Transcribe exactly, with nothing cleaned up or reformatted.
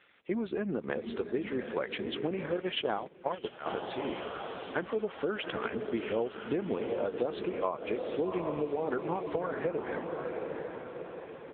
He was in the midst of these reflections when he heard a shout farther out at sea, and for the first time beheld dimly a dusky object floating in the water not far ahead of him.